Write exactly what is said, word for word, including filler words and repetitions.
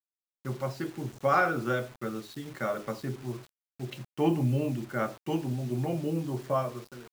eu passei por várias épocas assim, cara. Eu passei por o que todo mundo, cara, todo mundo no mundo fala da seleção.